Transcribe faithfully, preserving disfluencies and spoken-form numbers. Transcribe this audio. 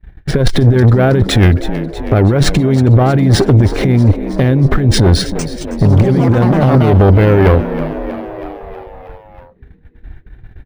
manifested their gratitude by rescuing the bodies of the king and princess and giving them honorable burial.